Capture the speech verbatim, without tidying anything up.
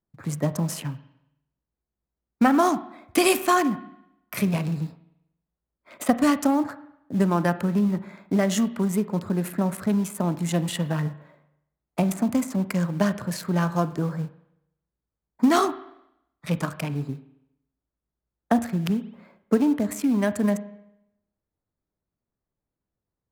Plus d'attention. « Maman, téléphone !» cria Lily. « Ça peut attendre ?» demanda Pauline, la joue posée contre le flanc frémissant du jeune cheval. Elle sentait son cœur battre sous la robe dorée. « Non !» rétorqua Lily. Intriguée, Pauline perçut une intonation